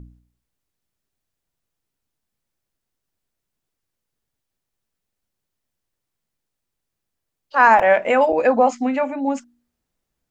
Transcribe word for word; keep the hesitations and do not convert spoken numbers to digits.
Cara, eu, eu gosto muito de ouvir música